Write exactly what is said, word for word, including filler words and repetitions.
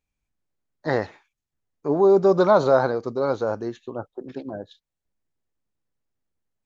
É, eu, eu tô dando azar, né? Eu tô dando azar, desde que eu nasci não tem mais.